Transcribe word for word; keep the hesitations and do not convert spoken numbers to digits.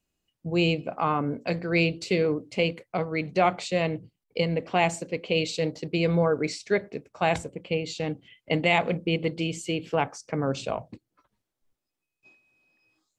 We've um, agreed to take a reduction in the classification to be a more restricted classification, and that would be the D C Flex Commercial.